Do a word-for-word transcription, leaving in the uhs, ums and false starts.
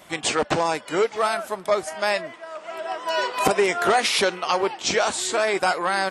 To reply, good round from both men for the aggression. I would just say that round